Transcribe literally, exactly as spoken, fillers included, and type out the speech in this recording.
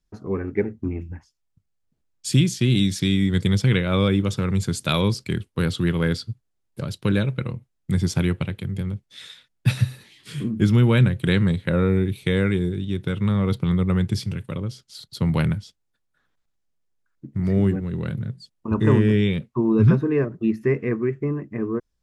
Ahora el que recomiendas. Sí, sí, y si me tienes agregado ahí vas a ver mis estados que voy a subir de eso. Te va a spoilear, pero necesario para que entiendas. Mm. Es muy buena, créeme. Hair, Hair y, y Eterno Resplandor de una mente sin recuerdos son buenas. Sí, Muy, bueno, muy buenas. una pregunta. Eh, ¿Tú de ujú. casualidad viste Everything Ever